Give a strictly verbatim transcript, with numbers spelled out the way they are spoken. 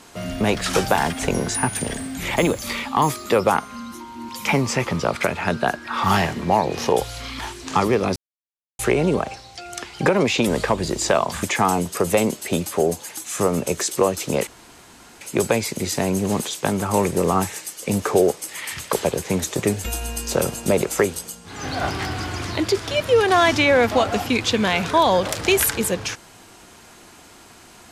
makes for bad things happening. Anyway, after about ten seconds after I'd had that higher moral thought, I realized it's free anyway. You've got a machine that copies itself. You try and prevent people from exploiting it. You're basically saying you want to spend the whole of your life in court, got better things to do, so made it free. And to give you an idea of what the future may hold, this is a